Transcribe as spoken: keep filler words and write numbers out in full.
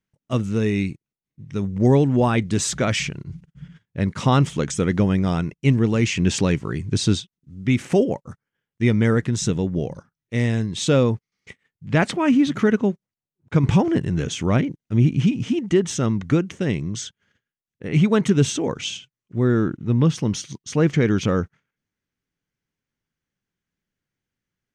of the the worldwide discussion and conflicts that are going on in relation to slavery. This is before the American Civil War. And so that's why he's a critical component in this, right? I mean, he he did some good things. He went to the source where the Muslim slave traders are